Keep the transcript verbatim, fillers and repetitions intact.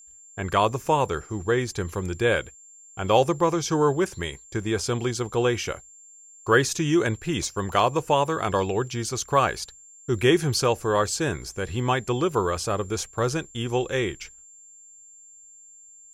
and God the Father who raised him from the dead, and all the brothers who are with me, to the assemblies of Galatia. Grace to you and peace from God the Father and our Lord Jesus Christ, who gave himself for our sins, that he might deliver us out of this present evil age,